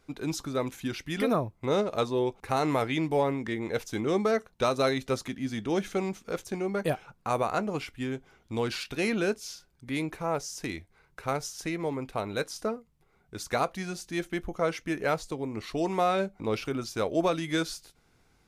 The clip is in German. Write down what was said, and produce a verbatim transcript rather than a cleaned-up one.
Und insgesamt vier Spiele. Genau. Ne? Also Kahn Marienborn gegen F C Nürnberg. Da sage ich, das geht easy durch für den F C Nürnberg. Ja. Aber anderes Spiel, Neustrelitz gegen K S C. K S C momentan letzter. Es gab dieses D F B-Pokalspiel, erste Runde schon mal. Neustrelitz ist ja Oberligist.